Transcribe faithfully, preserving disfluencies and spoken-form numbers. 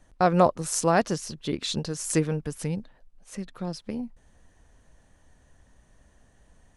"I've not the slightest objection to seven percent, said Crosby.